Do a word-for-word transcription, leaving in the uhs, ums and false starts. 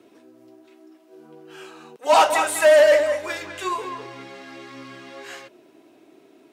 What you say?